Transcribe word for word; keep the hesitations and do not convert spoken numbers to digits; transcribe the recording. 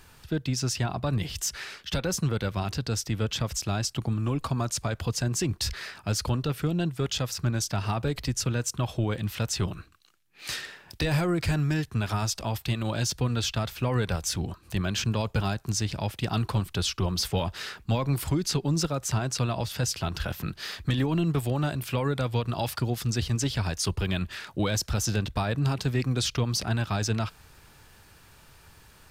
wird dieses Jahr aber nichts. Stattdessen wird erwartet, dass die Wirtschaftsleistung um null Komma zwei Prozent sinkt. Als Grund dafür nennt Wirtschaftsminister Habeck die zuletzt noch hohe Inflation. Der Hurrikan Milton rast auf den U S-Bundesstaat Florida zu. Die Menschen dort bereiten sich auf die Ankunft des Sturms vor. Morgen früh zu unserer Zeit soll er aufs Festland treffen. Millionen Bewohner in Florida wurden aufgerufen, sich in Sicherheit zu bringen. U S-Präsident Biden hatte wegen des Sturms eine Reise nach